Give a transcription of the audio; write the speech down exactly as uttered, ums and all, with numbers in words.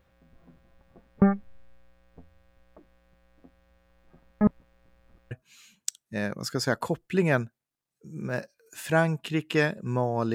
Eh, vad ska jag säga, kopplingen med Frankrike, Mali